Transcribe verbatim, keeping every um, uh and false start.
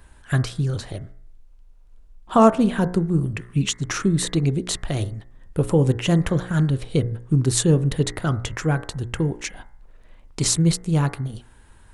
and healed him. Hardly had the wound reached the true sting of its pain before the gentle hand of him whom the servant had come to drag to the torture dismissed the agony